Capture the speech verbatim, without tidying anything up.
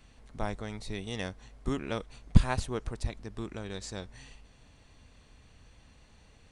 by going to, you know, bootload password protect the bootloader. So